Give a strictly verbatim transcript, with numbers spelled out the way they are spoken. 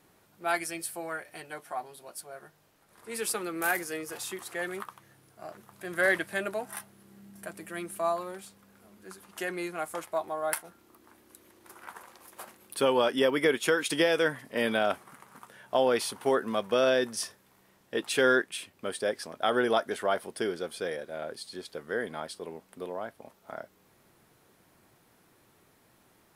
magazines for it and no problems whatsoever. These are some of the magazines that Shoots gave me. Uh, been very dependable. Got the green followers. This gave me when I first bought my rifle. So uh, yeah, we go to church together, and uh, always supporting my buds at church. Most excellent. I really like this rifle too, as I've said. Uh, it's just a very nice little little rifle. All right.